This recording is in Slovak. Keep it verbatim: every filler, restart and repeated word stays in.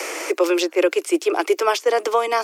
Ty poviem, že tie roky cítim a ty to máš teda dvojnásobne.